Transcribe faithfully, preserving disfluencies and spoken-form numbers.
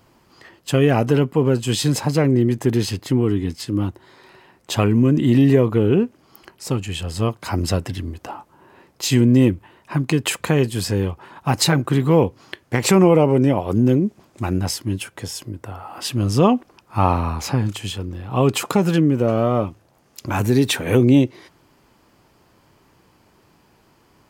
저희 아들을 뽑아주신 사장님이 들으실지 모르겠지만 젊은 인력을 써주셔서 감사드립니다. 지우님 함께 축하해 주세요. 아참 그리고 백션 오라버니 얼른 만났으면 좋겠습니다 하시면서 아 사연 주셨네요. 아우 축하드립니다. 아들이 조용히